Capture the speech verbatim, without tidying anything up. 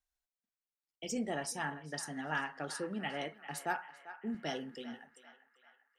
És interessant d'assenyalar que el seu minaret està un pèl inclinat.